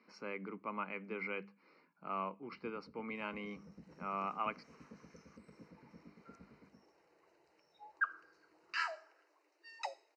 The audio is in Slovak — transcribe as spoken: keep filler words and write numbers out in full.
se grupa má ef dé žet, uh, už teda spomínaný uh, Alex.